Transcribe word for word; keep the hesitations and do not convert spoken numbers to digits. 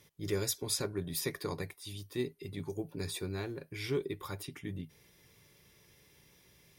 Il est responsable du secteur d'activité et du groupe national Jeux et pratiques ludiques.